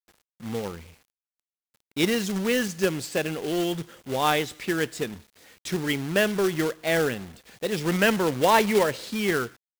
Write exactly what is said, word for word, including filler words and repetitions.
mori. It is wisdom, said an old wise Puritan, to remember your errand. That is, remember why you are here